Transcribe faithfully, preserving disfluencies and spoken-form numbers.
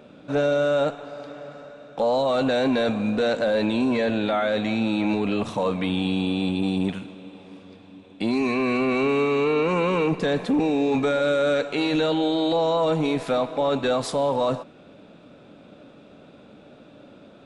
قال نبأني العليم الخبير إن تتوبا إلى الله فقد صغت